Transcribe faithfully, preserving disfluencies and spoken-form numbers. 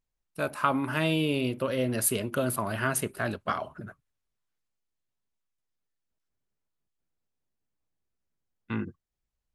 จะทำให้ตัวเองเนี่ยเสียงเกินสองร้อยห้าสิบได้หรือเปล่านะครับอืม